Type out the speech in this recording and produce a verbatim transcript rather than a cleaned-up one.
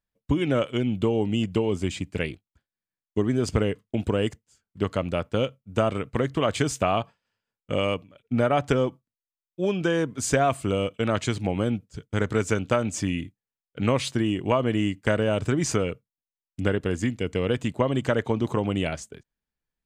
până în două mii douăzeci și trei. Vorbim despre un proiect deocamdată, dar proiectul acesta uh, ne arată unde se află în acest moment reprezentanții noștri, oamenii care ar trebui să ne reprezinte teoretic, oamenii care conduc România astăzi.